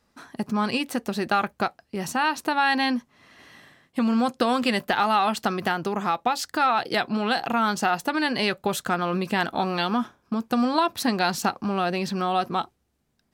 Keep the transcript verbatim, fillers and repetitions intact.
että mä oon itse tosi tarkka ja säästäväinen. Ja mun motto onkin, että älä osta mitään turhaa paskaa. Ja mulle rahan säästäminen ei ole koskaan ollut mikään ongelma. Mutta mun lapsen kanssa mulla on jotenkin sellainen olo, että mä